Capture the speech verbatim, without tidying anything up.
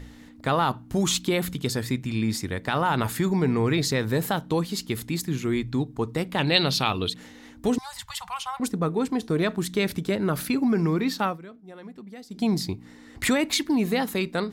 Καλά, πού σκέφτηκες αυτή τη λύση, ρε? Καλά, να φύγουμε νωρίς, ε, δεν θα το έχει σκεφτεί στη ζωή του ποτέ κανένας άλλος. Πώς νιώθεις που είσαι ο πρώτος άνθρωπος στην παγκόσμια ιστορία που σκέφτηκε να φύγουμε νωρίς αύριο για να μην τον πιάσει η κίνηση? Πιο έξυπνη ιδέα θα ήταν